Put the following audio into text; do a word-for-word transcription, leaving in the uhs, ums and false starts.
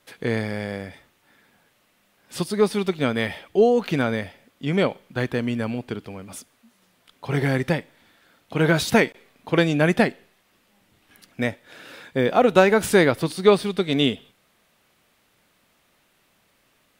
えー、卒業するときにはね、大きなね夢を大体みんな持ってると思います。これがやりたい、これがしたい、これになりたいね。えー、ある大学生が卒業するときに